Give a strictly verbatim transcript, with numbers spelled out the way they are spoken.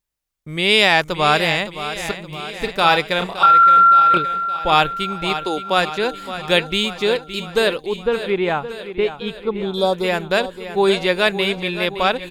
में ऐतबारें संगीत कार्यक्रम आस्तै पार्किंग दी तोपा च गड्डी च इद्धर-उद्धर फिरेआ ते इक मीलै दे अंदर कोई जगह नेईं मिलने पर